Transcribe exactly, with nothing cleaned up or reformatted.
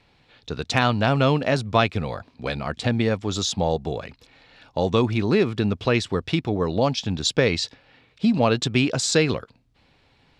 to the town now known as Baikonur when Artemyev was a small boy. Although he lived in the place where people were launched into space, he wanted to be a sailor.